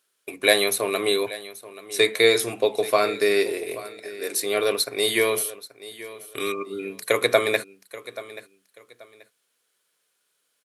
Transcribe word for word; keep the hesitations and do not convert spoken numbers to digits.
cumpleaños a un amigo. Sé que es un poco fan de del Señor de los Anillos. Mm, creo que también creo que también creo que también